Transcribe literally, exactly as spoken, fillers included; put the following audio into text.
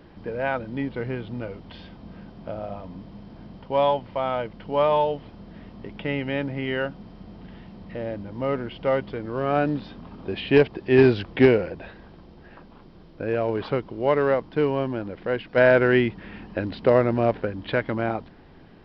it out, and these are his notes. Um, twelve five twelve, it came in here, and the motor starts and runs. The shift is good. They always hook water up to them and a fresh battery and start them up and check them out.